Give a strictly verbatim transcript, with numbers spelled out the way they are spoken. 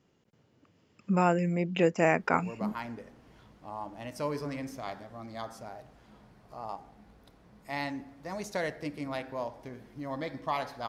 Vado in biblioteca. We're behind it. Um, and it's always on the inside, never on the outside. Uh, and then we started thinking like, well, you know, we're making products without